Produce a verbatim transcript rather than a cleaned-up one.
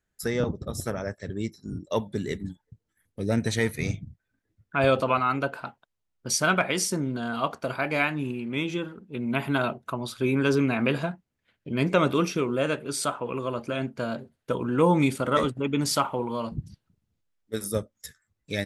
شخصية وبتأثر على تربية الأب لابنه، ولا أنت شايف إيه؟ ايوه طبعا عندك حق. بس انا بحس ان اكتر حاجه يعني ميجر ان احنا كمصريين لازم نعملها، ان انت ما تقولش لاولادك ايه الصح وايه الغلط، لا انت تقول لهم يفرقوا ازاي بين الصح والغلط. بالظبط. يعني